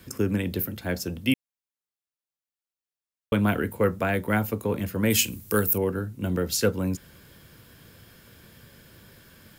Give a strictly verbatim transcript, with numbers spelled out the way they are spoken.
include many different types of details. We might record biographical information, birth order, number of siblings,